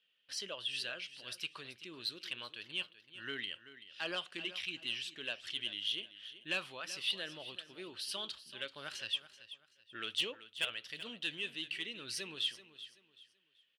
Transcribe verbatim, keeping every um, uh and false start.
leurs usages pour rester connectés aux autres et maintenir le lien. Alors que l'écrit était jusque-là privilégié, la voix s'est finalement retrouvée au centre de la conversation. L'audio permettrait donc de mieux véhiculer nos émotions.